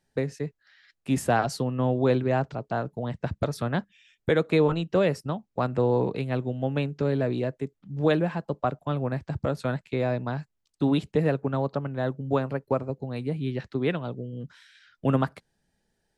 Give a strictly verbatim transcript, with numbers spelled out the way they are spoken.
veces quizás uno vuelve a tratar con estas personas, pero qué bonito es, ¿no? Cuando en algún momento de la vida te vuelves a topar con alguna de estas personas que además tuviste de alguna u otra manera algún buen recuerdo con ellas y ellas tuvieron algún, uno más